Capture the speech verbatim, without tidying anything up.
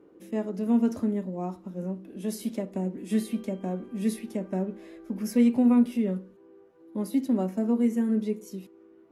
Faire devant votre miroir, par exemple, je suis capable, je suis capable, je suis capable. Il faut que vous soyez convaincu. Hein. Ensuite, on va favoriser un objectif.